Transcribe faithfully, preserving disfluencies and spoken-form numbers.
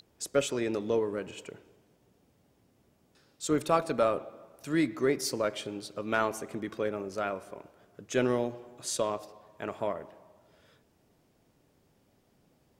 especially in the lower register. So we've talked about three great selections of mounts that can be played on the xylophone: a general, a soft, and a hard.